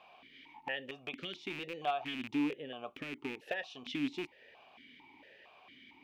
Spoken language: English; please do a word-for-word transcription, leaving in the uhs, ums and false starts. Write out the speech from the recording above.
And because she didn't know how to do it in an appropriate fashion, she was just